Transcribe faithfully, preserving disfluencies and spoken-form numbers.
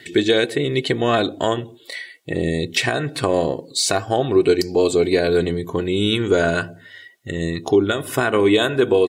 به جهت اینه که ما الان چند تا سهام رو داریم بازارگردانی میکنیم و کلا فرایند